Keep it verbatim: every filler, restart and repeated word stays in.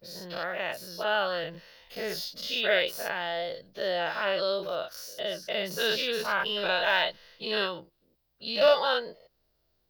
not swelling, because she writes uh, the high-low books, and, and so she was talking about that, you know, you don't want